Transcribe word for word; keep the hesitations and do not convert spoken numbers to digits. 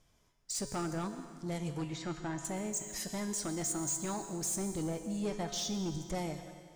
Cependant, la Révolution française freine son ascension au sein de la hiérarchie militaire.